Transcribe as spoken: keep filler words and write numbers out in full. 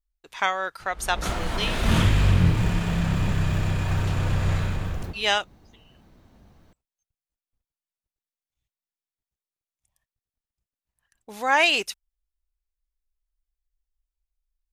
The power corrupts absolutely. Yep. Right.